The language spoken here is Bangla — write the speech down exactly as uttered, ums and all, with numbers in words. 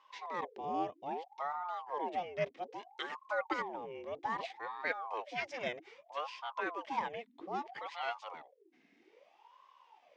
এরপর ওই গুরুজনদের প্রতি এতটা নম্রতার সম্মান দেখিয়েছিলেন যে সেটা দেখে আমি খুব খুশি হয়েছিলাম।